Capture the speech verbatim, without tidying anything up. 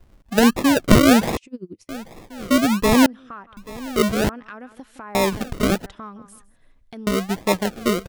Then put on the shoes. Heat it boiling hot, and drawn out of the fire with tongs, and laid before her feet.